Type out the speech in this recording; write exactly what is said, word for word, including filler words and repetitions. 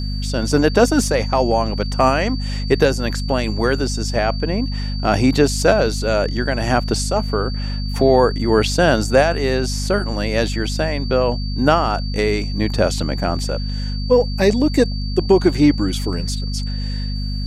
And it doesn't say how long of a time. It doesn't explain where this is happening. Uh, he just says uh, you're going to have to suffer for your sins. That is certainly, as you're saying, Bill, not a New Testament concept. Well, I look at the book of Hebrews, for instance.